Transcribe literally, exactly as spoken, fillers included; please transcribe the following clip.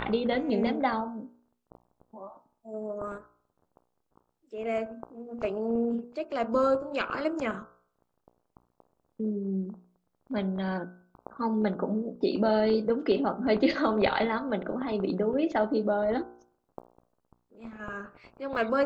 đi đến những đám đông. Ừ. Vậy là bạn chắc là bơi cũng giỏi lắm nhờ. Ừ. Mình không, mình cũng chỉ bơi đúng kỹ thuật thôi chứ không giỏi lắm, mình cũng hay bị đuối sau khi bơi lắm. Yeah. Nhưng mà bơi